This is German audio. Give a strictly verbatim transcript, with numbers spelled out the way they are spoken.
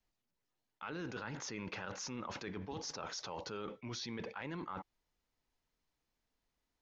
Alle dreizehn Kerzen auf der Geburtstagstorte muss sie mit einem Atmen